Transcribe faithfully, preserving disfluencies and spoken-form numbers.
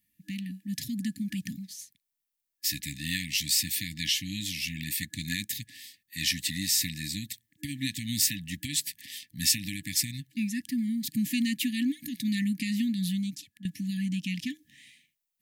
appelle le troc de compétences. C'est-à-dire, je sais faire des choses, je les fais connaître et j'utilise celles des autres, pas obligatoirement celles du poste, mais celles de la personne. Exactement, ce qu'on fait naturellement quand on a l'occasion dans une équipe de pouvoir aider quelqu'un.